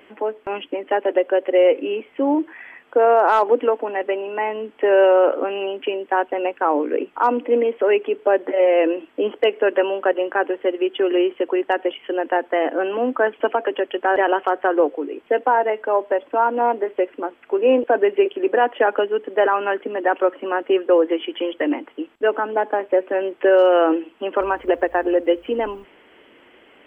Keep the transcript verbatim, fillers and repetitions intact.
Am fost înștiințată de către I S U că a avut loc un eveniment în incinta T M K-ului. Am trimis o echipă de inspectori de muncă din cadrul Serviciului Securitate și Sănătate în Muncă să facă cercetarea la fața locului. Se pare că o persoană de sex masculin s-a dezechilibrat și a căzut de la o înălțime de aproximativ douăzeci și cinci de metri. Deocamdată astea sunt uh, informațiile pe care le deținem.